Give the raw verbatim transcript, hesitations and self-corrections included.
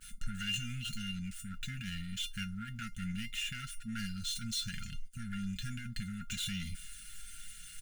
provisions on for two days and rigged up a makeshift mast and sail, for we intended to go to sea.